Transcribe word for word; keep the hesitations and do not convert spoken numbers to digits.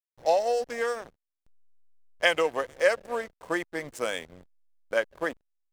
all the earth, and over every creeping thing that creeps